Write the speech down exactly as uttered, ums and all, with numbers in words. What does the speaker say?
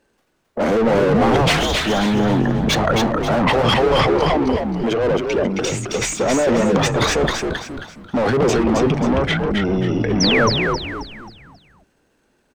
هو ما اعرفش يعني مش عارف هو هو هو مش غلط يعني بس بس انا يعني بستخسر موهبه زي موهبه نيمار اللي هي